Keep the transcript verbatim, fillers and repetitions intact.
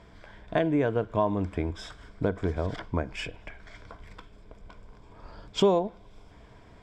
and the other common things that we have mentioned. So,